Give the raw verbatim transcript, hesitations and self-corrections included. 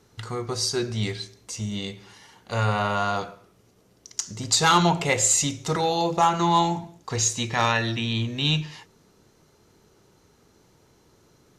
come posso dirti, uh, diciamo che si trovano questi cavallini